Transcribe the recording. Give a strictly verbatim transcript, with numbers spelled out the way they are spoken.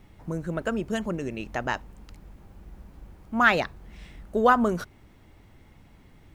มึงคือมันก็มีเพื่อนคนอื่นอีกแต่แบบไม่อ่ะกูว่ามึง